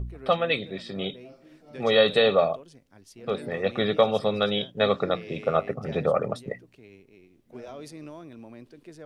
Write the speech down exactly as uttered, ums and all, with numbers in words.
玉ねぎと一緒にもう焼いちゃえば、そうですね。焼く時間もそんなに長くなくていいかなって感じではありますね。